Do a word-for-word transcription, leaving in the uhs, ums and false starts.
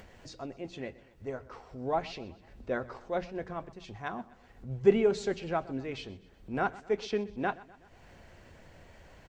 On the internet, they're crushing. They're crushing the competition. How? Video search engine optimization. Not fiction, not